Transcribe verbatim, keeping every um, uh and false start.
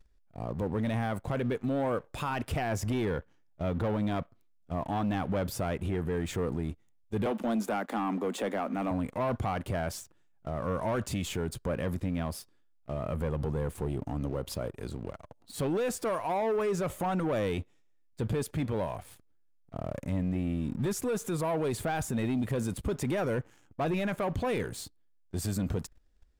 Uh, but we're going to have quite a bit more podcast gear uh, going up uh, on that website here very shortly. the dope ones dot com. Go check out not only our podcast uh, or our t-shirts, but everything else uh, available there for you on the website as well. So lists are always a fun way to piss people off. Uh, and the this list is always fascinating because it's put together by the N F L players. This isn't put